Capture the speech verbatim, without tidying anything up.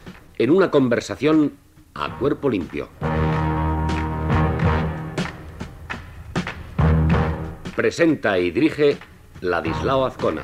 en una conversación a cuerpo limpio. Presenta y dirige Ladislao Azcona.